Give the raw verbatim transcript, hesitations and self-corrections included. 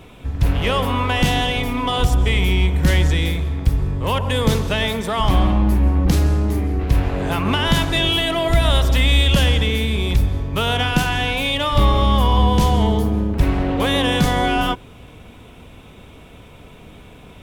Yo, man, he must be crazy or doing things wrong. I might be a little rusty, lady, but I ain't old. Whenever